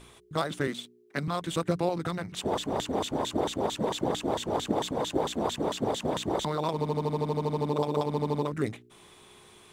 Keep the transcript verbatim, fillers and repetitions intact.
guy's face, and now to suck up all the gum and swash, swash, swash, swash, swash, swash, swash, swash, swash, swash, swash, swash, swash, swash, swash, swash, swash, swash, drink.